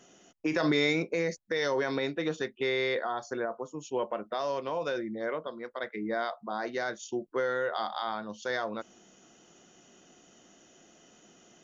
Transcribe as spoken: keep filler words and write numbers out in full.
Y también, este, obviamente, yo sé que ah, se le da pues su, su apartado, ¿no? De dinero también para que ella vaya al súper, a, a, no sé, a una